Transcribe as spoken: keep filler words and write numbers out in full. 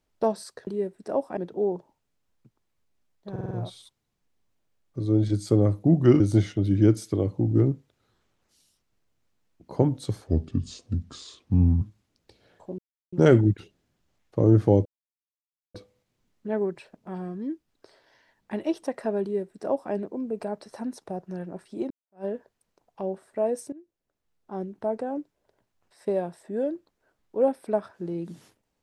Dosk. Hier wird auch ein mit O. Ja, Das, also wenn ich jetzt danach google, jetzt nicht natürlich jetzt danach googeln, kommt sofort jetzt nichts. Hm. komisch. Na ja, gut, fahren wir fort. Na gut. Ähm, ein echter Kavalier wird auch eine unbegabte Tanzpartnerin auf jeden Fall aufreißen, anbaggern, verführen oder flachlegen.